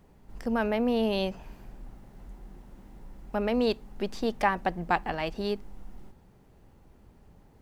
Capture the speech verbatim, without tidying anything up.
คือมันไม่มีมันไม่มีวิธีการปฏิบัติอะไรที่